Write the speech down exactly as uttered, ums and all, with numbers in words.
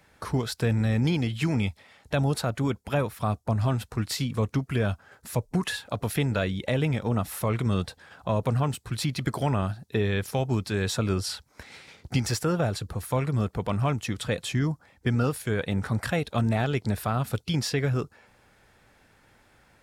Kurs, den niende juni, der modtager du et brev fra Bornholms politi, hvor du bliver forbudt at befinde dig i Allinge under folkemødet. Og Bornholms politi, de begrunder øh, forbuddet øh, således. Din tilstedeværelse på folkemødet på Bornholm tyve treogtyve vil medføre en konkret og nærliggende fare for din sikkerhed,